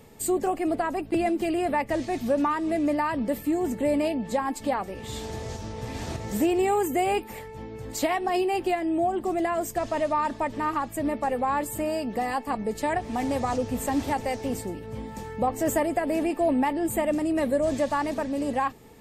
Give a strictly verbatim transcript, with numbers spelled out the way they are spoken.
सूत्रों के मुताबिक पीएम के लिए वैकल्पिक विमान में मिला डिफ्यूज ग्रेनेड, जांच के आदेश। जी न्यूज देख, छह महीने के अनमोल को मिला उसका परिवार। पटना हादसे में परिवार से गया था बिछड़, मरने वालों की संख्या तैंतीस हुई। बॉक्सर सरिता देवी को मेडल सेरेमनी में विरोध जताने पर मिली राहत।